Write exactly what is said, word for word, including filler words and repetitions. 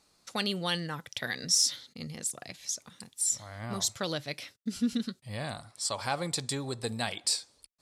twenty-one nocturnes in his life. So that's wow. most prolific. Yeah. So having to do with the night.